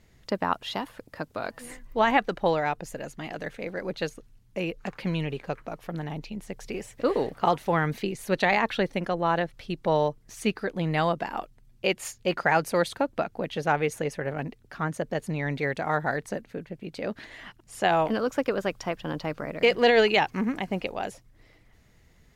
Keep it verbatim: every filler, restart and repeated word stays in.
about chef cookbooks. Well, I have the polar opposite as my other favorite, which is a, a community cookbook from the nineteen sixties Ooh. Called Forum Feasts, which I actually think a lot of people secretly know about. It's a crowdsourced cookbook, which is obviously sort of a concept that's near and dear to our hearts at Food fifty-two. So, and it looks like it was like typed on a typewriter. It literally, yeah, mm-hmm, I think it was.